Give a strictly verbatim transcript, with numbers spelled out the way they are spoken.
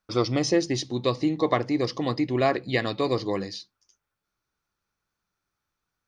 A los dos meses disputó cinco partidos como titular y anotó dos goles.